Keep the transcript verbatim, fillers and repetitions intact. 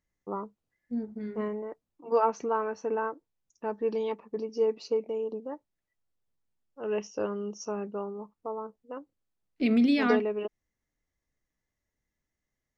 falan. Hı hı. Yani bu asla mesela Gabriel'in yapabileceği bir şey değildi. Restoranın sahibi olmak falan filan. Emily O da yardım öyle bir